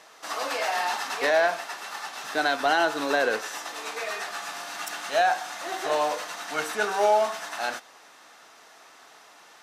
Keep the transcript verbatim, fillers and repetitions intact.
Oh yeah. Yeah. It's gonna have bananas and lettuce. Yeah. So we're still raw and